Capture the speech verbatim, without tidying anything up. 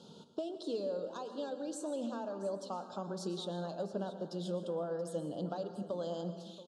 Thank you. I, you know, I recently had a Real Talk conversation. I opened up the digital doors and invited people in.